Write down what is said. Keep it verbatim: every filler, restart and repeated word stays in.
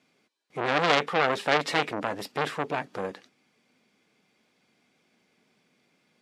In early April I was very taken by this beautiful blackbird.